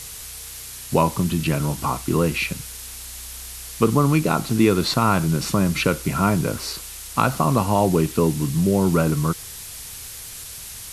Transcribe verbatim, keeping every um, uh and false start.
Welcome to general population. But when we got to the other side and it slammed shut behind us, I found a hallway filled with more red emergency.